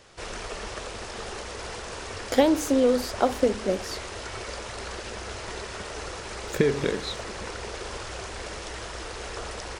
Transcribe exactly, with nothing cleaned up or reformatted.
Grenzenlos auf Fehlplex. Fehlplex.